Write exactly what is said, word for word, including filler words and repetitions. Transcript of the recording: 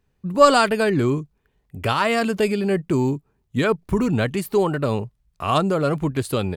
Football ఆటగాళ్లు గాయాలు తగిలినట్టు ఎప్పుడూ నటిస్తూ ఉండడం ఆందోళన పుట్టిస్తోంది.